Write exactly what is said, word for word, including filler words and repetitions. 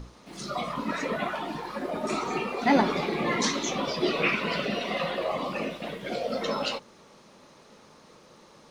Vai lá.